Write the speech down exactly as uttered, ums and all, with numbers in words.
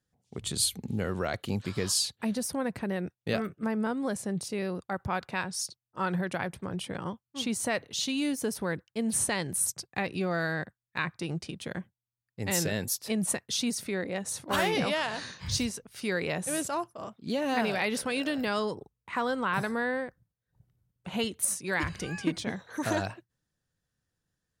which is nerve-wracking because... I just want to cut in. Yeah. My mom listened to our podcast on her drive to Montreal. Hmm. She said, she used this word, incensed, at your acting teacher. Incensed. Inc- she's furious. For I, you. Yeah. She's furious. It was awful. Yeah. Anyway, I just want you to know Helen Latimer hates your acting teacher. uh,